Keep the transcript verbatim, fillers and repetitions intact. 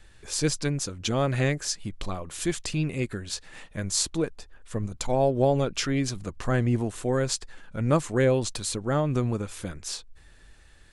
assistance of John Hanks, he plowed fifteen acres and split, from the tall walnut trees of the primeval forest, enough rails to surround them with a fence.